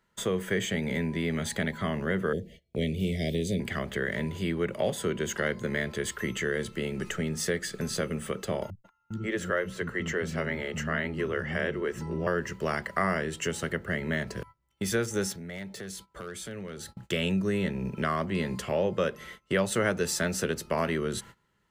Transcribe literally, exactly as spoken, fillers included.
Also fishing in the Muskenecon River when he had his encounter, and he would also describe the mantis creature as being between six and seven foot tall. He describes the creature as having a triangular head with large black eyes, just like a praying mantis. He says this mantis person was gangly and knobby and tall, but he also had the sense that its body was